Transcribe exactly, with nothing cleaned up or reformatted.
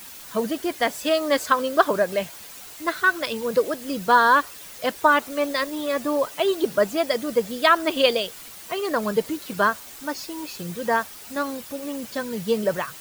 ꯍꯧꯖꯤꯛꯇꯤ ꯇꯁꯦꯡꯅ ꯁꯥꯎꯅꯤꯡꯕ ꯍꯧꯔꯛꯂꯦ꯫ ꯅꯍꯥꯛꯅ ꯑꯩꯉꯣꯟꯗ ꯎꯠꯂꯤꯕ ꯑꯦꯄꯥꯔꯠꯃꯦꯟꯠ ꯑꯅꯤ ꯑꯗꯨ ꯑꯩꯒꯤ ꯕꯖꯦꯠ ꯑꯗꯨꯗꯒꯤ ꯌꯥꯝꯅ ꯍꯦꯜꯂꯦ꯫ ꯑꯩꯅ ꯅꯉꯣꯟꯗ ꯄꯤꯈꯤꯕ ꯃꯁꯤꯡꯁꯤꯡꯗꯨꯗ ꯅꯪ ꯄꯨꯛꯅꯤꯡ ꯆꯪꯅ ꯌꯦꯡꯂꯕ꯭ꯔꯥ?